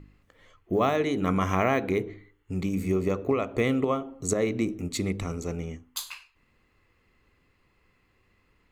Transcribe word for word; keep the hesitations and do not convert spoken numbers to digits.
Wali na maharage ndivyo vyakula pendwa zaidi nchini Tanzania.